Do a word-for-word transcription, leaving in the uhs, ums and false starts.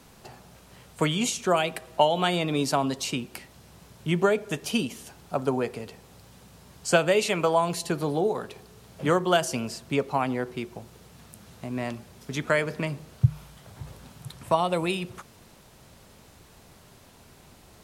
For you strike all my enemies on the cheek. You break the teeth of the wicked. Salvation belongs to the Lord. Your blessings be upon your people. Amen. Would you pray with me? Father, we